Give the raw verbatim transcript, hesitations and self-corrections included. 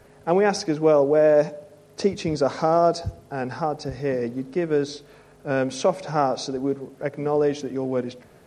And we ask as well, where teachings are hard and hard to hear, you'd give us um, soft hearts so that we'd acknowledge that your word is